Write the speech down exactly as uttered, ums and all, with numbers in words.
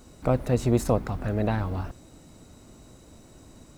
ก็ใช้ชีวิตโสดต่อไปไม่ได้หรอวะ